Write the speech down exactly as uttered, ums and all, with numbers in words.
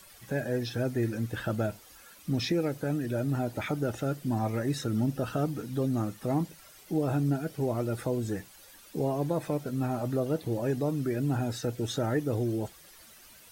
نتائج هذه الانتخابات، مشيرة إلى أنها تحدثت مع الرئيس المنتخب دونالد ترامب وهنأته على فوزه، وأضافت أنها أبلغته أيضا بأنها ستساعده